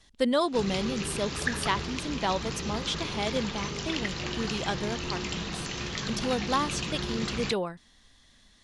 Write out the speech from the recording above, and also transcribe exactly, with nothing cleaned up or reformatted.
The noblemen in silks and satins and velvets marched ahead, and back they went through the other apartments, until at last they came to the door.